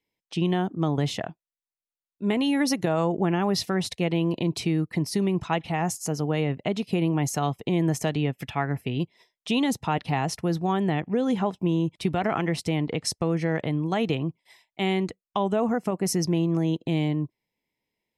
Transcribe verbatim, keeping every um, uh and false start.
Gina Militia. Many years ago, when I was first getting into consuming podcasts as a way of educating myself in the study of photography, Gina's podcast was one that really helped me to better understand exposure and lighting. And although her focus is mainly in